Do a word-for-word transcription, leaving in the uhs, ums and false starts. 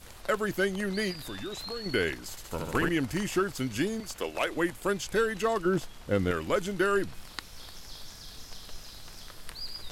Everything you need for your spring days, from premium t-shirts and jeans to lightweight French terry joggers and their legendary